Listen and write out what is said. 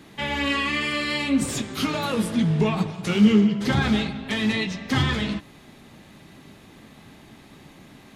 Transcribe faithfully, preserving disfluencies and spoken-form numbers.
Close the button, coming, and it's coming.